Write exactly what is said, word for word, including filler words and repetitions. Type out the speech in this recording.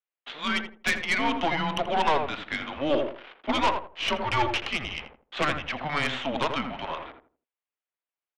続いているというところなんですけれども、これが食糧危機にさらに直面しそうだということなんです。